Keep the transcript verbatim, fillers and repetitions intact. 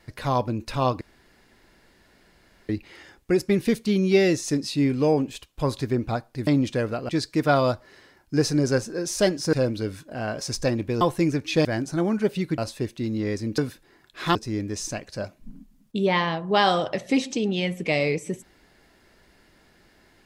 a carbon target. But it's been fifteen years since you launched Positive Impact. You've changed over that. Just give our listeners a, a sense in terms of uh, sustainability, how things have changed. And I wonder if you could last fifteen years in terms of how in this sector. Yeah, well, fifteen years ago,